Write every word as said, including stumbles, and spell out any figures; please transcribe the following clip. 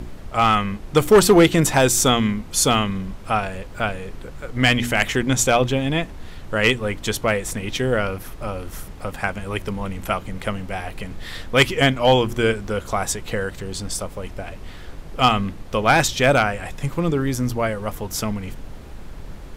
Um, The Force Awakens has some some uh, uh, manufactured nostalgia in it, right? Like just by its nature of of of having like the Millennium Falcon coming back and like and all of the the classic characters and stuff like that. Um, The Last Jedi, I think one of the reasons why it ruffled so many